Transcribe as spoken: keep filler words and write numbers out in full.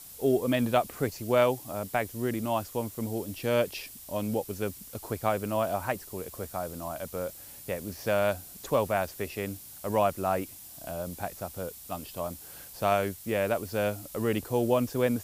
Autumn ended up pretty well. Uh, bagged a really nice one from Horton Church on what was a, a quick overnight. I hate to call it a quick overnighter, but yeah, it was uh, twelve hours fishing, arrived late, um, packed up at lunchtime. So yeah, that was a, a really cool one to end the